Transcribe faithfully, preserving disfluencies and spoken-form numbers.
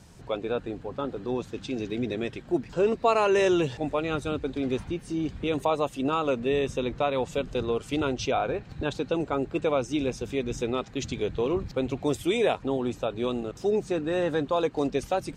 Cantitate importantă, două sute cincizeci de mii de metri cubi. În paralel, Compania Națională pentru Investiții e în faza finală de selectare a ofertelor financiare. Ne așteptăm ca în câteva zile să fie desemnat câștigătorul pentru construirea noului stadion, în funcție de eventuale contestații.